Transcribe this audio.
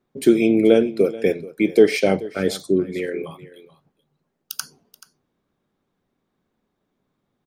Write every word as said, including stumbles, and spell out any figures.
to England to attend Petersham High School near London.